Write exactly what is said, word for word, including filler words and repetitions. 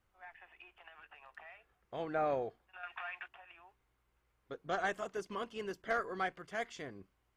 to access each and everything, okay? Oh no. And I'm trying to tell you. But but I thought this monkey and this parrot were my protection.